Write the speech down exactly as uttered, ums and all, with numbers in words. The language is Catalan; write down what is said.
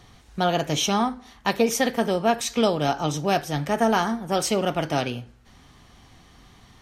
Malgrat això, aquell cercador va excloure els webs en català del seu repertori.